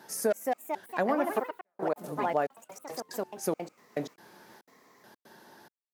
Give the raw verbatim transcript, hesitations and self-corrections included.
So, so, so I want to like, like so, so, and